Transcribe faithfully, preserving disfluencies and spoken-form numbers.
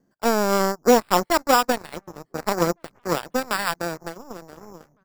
呃，我好像不知道在哪一组的时候我有讲过来，跟玛雅的每一年每一年